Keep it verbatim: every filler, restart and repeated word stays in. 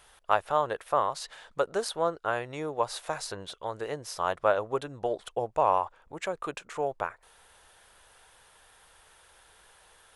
I found it fast, but this one I knew was fastened on the inside by a wooden bolt or bar, which I could draw back.